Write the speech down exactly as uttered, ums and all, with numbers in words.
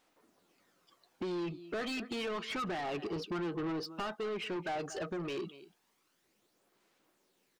The Bertie Beetle show bag is one of the most popular show bags ever made.